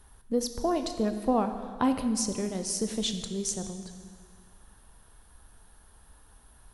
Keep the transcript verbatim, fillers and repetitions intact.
This point, therefore, I considered as sufficiently settled.